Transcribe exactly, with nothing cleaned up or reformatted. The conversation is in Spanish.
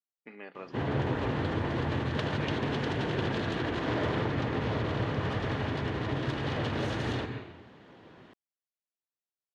Me rasgué.